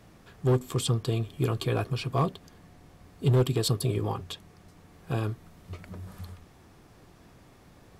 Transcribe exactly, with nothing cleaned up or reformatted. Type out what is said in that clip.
vote for something you don't care that much about in order to get something you want. Um,